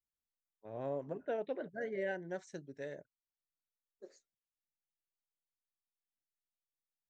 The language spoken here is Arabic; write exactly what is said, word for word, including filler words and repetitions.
اه، ما انت يعتبر زي يعني نفس البتاع.